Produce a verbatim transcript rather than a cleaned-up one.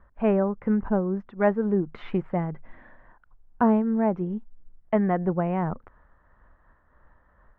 Pale, composed, resolute, she said, "I am ready," and led the way out.